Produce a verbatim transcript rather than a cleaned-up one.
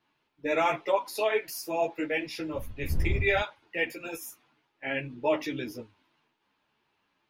There are toxoids for prevention of diphtheria, tetanus, and botulism.